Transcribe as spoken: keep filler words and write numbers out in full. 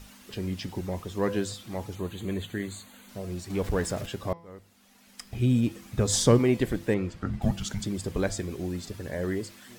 which on YouTube called Marcus Rogers, Marcus Rogers Ministries. Um, he's, he operates out of Chicago. He does so many different things, but God just continues to bless him in all these different areas.